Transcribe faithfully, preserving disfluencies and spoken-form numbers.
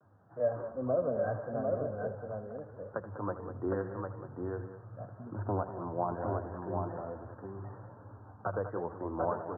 Yeah, in my other accident, my other accident on the interstate. Like you come back with a deer, come back with a deer. Just gonna let him wander, let him wander out of the screen. I bet you will see more.